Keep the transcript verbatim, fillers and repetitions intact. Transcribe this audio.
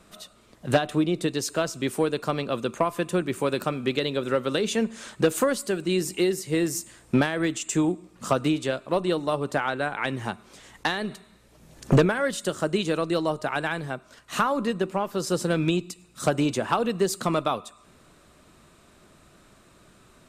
that we need to discuss before the coming of the prophethood, before the coming, beginning of the revelation. The first of these is his marriage to Khadija radiallahu ta'ala anha. And the marriage to Khadija radiallahu ta'ala anha, how did the Prophet ﷺ meet Khadija? How did this come about?